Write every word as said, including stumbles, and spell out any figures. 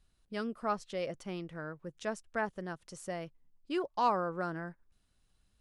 Young Crossjay attained her with just breath enough to say, "You are a runner."